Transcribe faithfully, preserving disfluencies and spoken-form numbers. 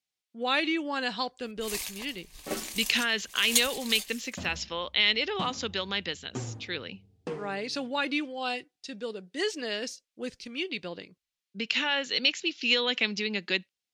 Why do you want to help them build a community? Because I know it will make them successful, and it'll also build my business, truly. Right. So why do you want to build a business with community building? Because it makes me feel like I'm doing a good